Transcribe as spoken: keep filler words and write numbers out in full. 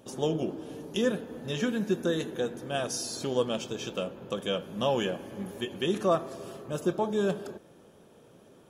Slaugų. Ir nežiūrinti tai, kad mes siūlome štai šitą tokią naują veiklą, mes taipogi